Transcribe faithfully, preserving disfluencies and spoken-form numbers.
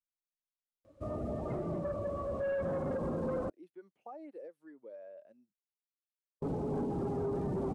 He's been played everywhere, and